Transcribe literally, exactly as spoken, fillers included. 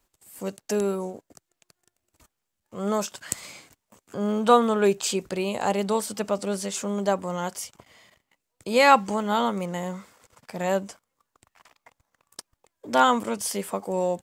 făt nu știu, domnului Cipri, are două sute patruzeci și unu de abonați. E abonat la mine, cred. Da, am vrut să-i fac o